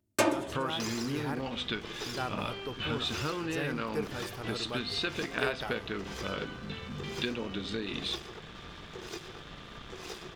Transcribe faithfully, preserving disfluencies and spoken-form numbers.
person who really wants to uh, hone in on the specific aspect of uh, dental disease.